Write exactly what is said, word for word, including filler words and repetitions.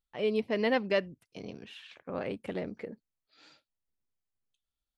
يعني فنانة بجد، يعني مش هو اي كلام كده.